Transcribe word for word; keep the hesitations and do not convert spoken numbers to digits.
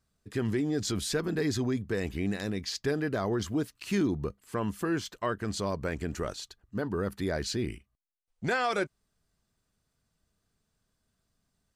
The convenience of seven days a week banking and extended hours with Cube from First Arkansas Bank and Trust. Member F D I C. Now to